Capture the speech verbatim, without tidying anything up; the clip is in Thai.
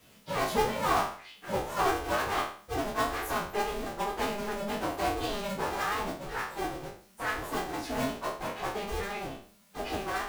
ช่วยออกแบบแพทเทิร์นให้โอเคปะ